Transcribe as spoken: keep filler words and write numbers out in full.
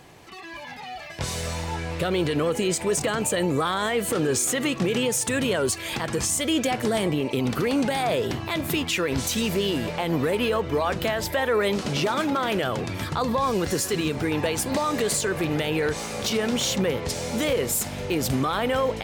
Coming to Northeast Wisconsin, live from the Civic Media Studios at the City Deck Landing in Green Bay, and featuring T V and radio broadcast veteran John Mino, along with the City of Green Bay's longest-serving mayor, Jim Schmidt. This is Mino